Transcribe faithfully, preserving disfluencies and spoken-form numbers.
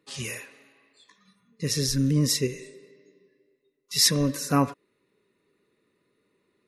业，这是明显的生活上